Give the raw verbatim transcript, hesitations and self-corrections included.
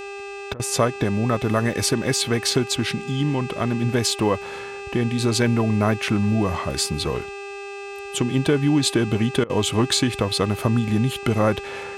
Das zeigt der monatelange S M S-Wechsel zwischen ihm und einem Investor, der in dieser Sendung Nigel Moore heißen soll. Zum Interview ist der Brite aus Rücksicht auf seine Familie nicht bereit.